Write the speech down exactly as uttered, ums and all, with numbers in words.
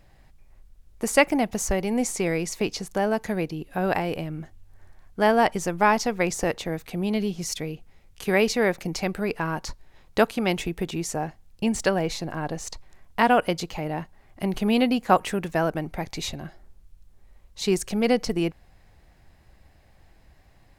The second episode in this series features Lela Karidi, O A M. Lela is a writer, researcher of community history, curator of contemporary art, documentary producer, installation artist, adult educator, and community cultural development practitioner. She is committed to the